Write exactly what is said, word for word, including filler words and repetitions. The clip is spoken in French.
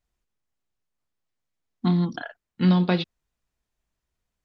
Mhm. Non, pas du